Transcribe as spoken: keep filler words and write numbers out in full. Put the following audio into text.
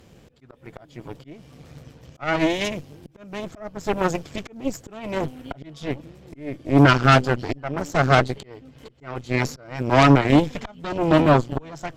do aplicativo aqui. Aí também falar para você, mas que fica meio estranho, né? A gente ir, ir na rádio, ainda nessa rádio que, que tem audiência enorme aí, ficar dando nome aos bois, essa